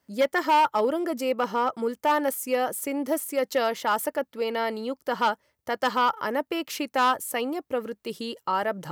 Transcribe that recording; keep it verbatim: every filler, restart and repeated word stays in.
यतः औरङ्गजेबः मुल्तानस्य सिन्धस्य च शासकत्वेन नियुक्तः, ततः अनपेक्षिता सैन्यप्रवृत्तिः आरब्धा।